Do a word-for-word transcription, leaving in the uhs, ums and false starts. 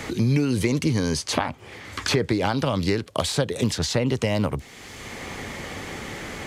nødvendighedstvang til at bede andre om hjælp, og så er det interessante, der er, når du